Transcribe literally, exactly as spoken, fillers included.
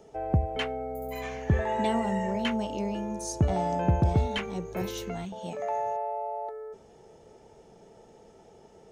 Now I'm wearing my earrings and then I brush my hair.